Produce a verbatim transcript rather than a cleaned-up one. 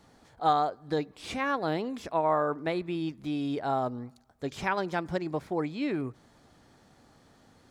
Uh, the challenge, or maybe the, um, the challenge I'm putting before you,